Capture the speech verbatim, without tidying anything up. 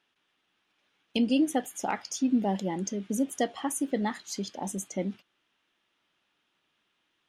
Im Gegensatz zur aktiven Variante besitzt der passive Nachtschicht-Assistent